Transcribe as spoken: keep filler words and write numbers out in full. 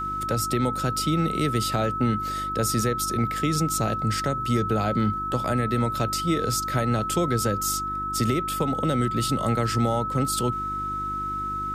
dass Demokratien ewig halten, dass sie selbst in Krisenzeiten stabil bleiben. Doch eine Demokratie ist kein Naturgesetz. Sie lebt vom unermüdlichen Engagement konstruktiv